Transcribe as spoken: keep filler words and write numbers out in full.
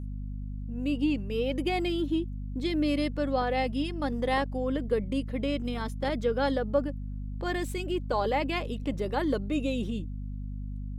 मिगी मेद गै नेईं ही जे मेरे परोआरै गी मंदरै कोल गड्डी खढेरने आस्तै जगह लब्भग, पर असें गी तौले गै इक जगह लब्भी गेई ही।